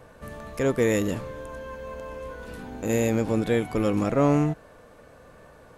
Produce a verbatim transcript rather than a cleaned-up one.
Creo que ella. Eh, me pondré el color marrón.